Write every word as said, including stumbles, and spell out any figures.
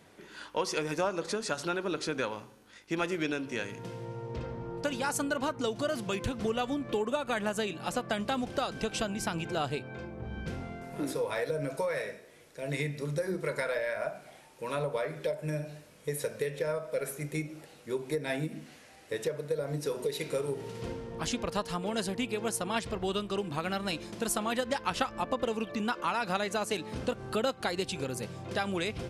अहो ह्याच्यावर लक्ष शासनाने पण लक्ष द्यावं ही माझी विनंती आहे। तर या संदर्भात लवकरच बैठक बोलावून तोडगा काढला जाईल असं तंटामुक्त अध्यक्षांनी सांगितलं आहे। असं व्हायला नको आहे, कारण हे दुर्दैवी प्रकार आहे। कोणाला वाईट टाकणं हे सध्याच्या परिस्थितीत योग्य नाही, त्याच्याबद्दल आम्ही चौकशी करू। अशी प्रथा थांबवण्यासाठी केवळ समाज प्रबोधन करून भागणार नाही, तर समाजातल्या अशा अपप्रवृत्तींना आळा घालायचा असेल तर कडक कायद्याची गरज आहे। त्यामुळे